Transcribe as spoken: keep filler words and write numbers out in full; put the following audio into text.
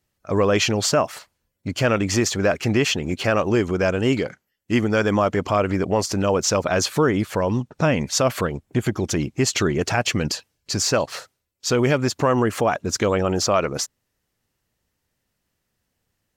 a relational self. You cannot exist without conditioning. You cannot live without an ego, even though there might be a part of you that wants to know itself as free from pain, suffering, difficulty, history, attachment to self. So we have this primary fight that's going on inside of us.